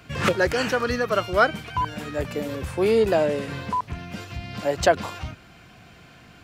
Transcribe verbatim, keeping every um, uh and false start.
¿La cancha más linda para jugar? La que fui, la de, la de Chaco.